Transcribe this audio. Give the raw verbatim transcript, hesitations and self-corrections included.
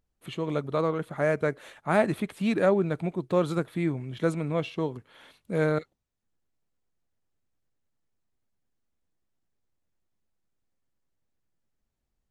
في شغلك، بتقعد على في حياتك. عادي، في كتير قوي انك ممكن تطور ذاتك فيهم، مش لازم ان هو الشغل. آه،